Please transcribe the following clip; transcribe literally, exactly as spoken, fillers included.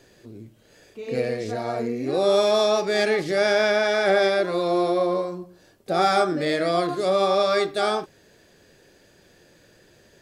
Kesaio bergero, tam mero joitam